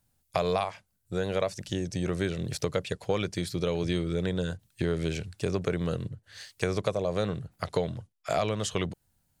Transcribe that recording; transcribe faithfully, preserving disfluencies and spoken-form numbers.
αλλά δεν γράφτηκε τη Eurovision. Γι' αυτό κάποια quality του τραγουδιού δεν είναι Eurovision και δεν το περιμένουν και δεν το καταλαβαίνουν ακόμα. Άλλο ένα σχόλιο